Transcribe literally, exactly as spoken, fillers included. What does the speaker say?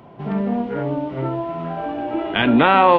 And now,